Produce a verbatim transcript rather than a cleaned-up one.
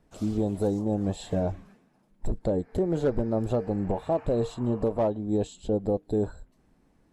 I więc zajmiemy się tutaj tym, żeby nam żaden bohater się nie dowalił jeszcze do tych